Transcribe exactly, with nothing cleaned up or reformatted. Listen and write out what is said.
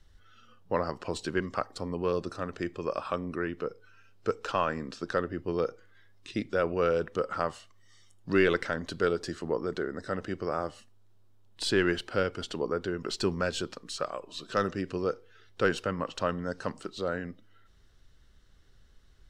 want to have a positive impact on the world, the kind of people that are hungry but but kind, the kind of people that keep their word but have real accountability for what they're doing, the kind of people that have serious purpose to what they're doing but still measure themselves, the kind of people that don't spend much time in their comfort zone.